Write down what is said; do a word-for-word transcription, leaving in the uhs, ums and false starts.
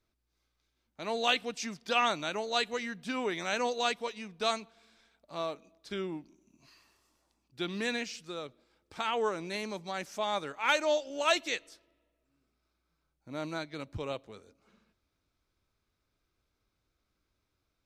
I don't like what you've done. I don't like what you're doing. And I don't like what you've done uh, to diminish the power and name of my Father. I don't like it. And I'm not going to put up with it.